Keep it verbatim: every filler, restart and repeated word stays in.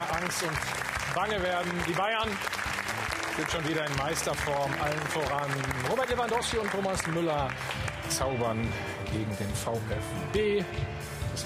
Angst und Bange werden. Die Bayern sind schon wieder in Meisterform. Allen voran Robert Lewandowski und Thomas Müller zaubern gegen den VfB.